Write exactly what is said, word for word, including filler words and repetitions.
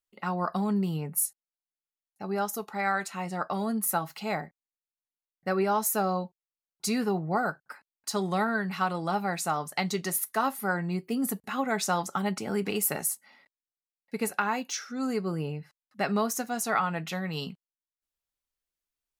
our own needs, that we also prioritize our own self-care, that we also do the work to learn how to love ourselves and to discover new things about ourselves on a daily basis. Because I truly believe that most of us are on a journey